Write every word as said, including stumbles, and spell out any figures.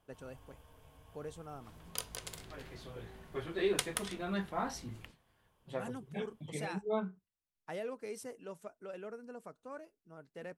la echo después. Por eso nada más. Ay, que sobre. Por eso te digo, es que cocinar no es fácil. O sea, Mano, cocinar, por, o sea hay algo que dice, lo, lo, el orden de los factores no altera